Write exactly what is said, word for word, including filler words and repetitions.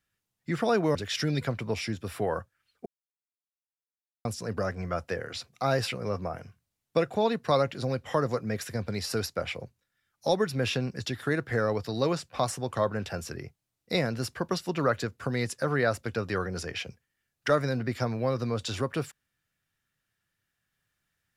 You've probably worn extremely comfortable shoes before, constantly bragging about theirs. I certainly love mine. But a quality product is only part of what makes the company so special. Allbirds' mission is to create apparel with the lowest possible carbon intensity, and this purposeful directive permeates every aspect of the organization, driving them to become one of the most disruptive